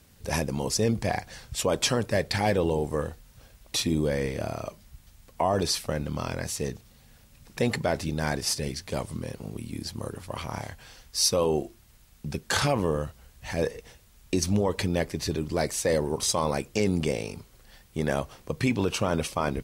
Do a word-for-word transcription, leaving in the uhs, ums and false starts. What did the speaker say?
that had the most impact. So I turned that title over to a uh, artist friend of mine. I said, think about the United States government when we use murder for hire. So the cover had, is more connected to the, like, say, a song like Endgame, you know, but people are trying to find a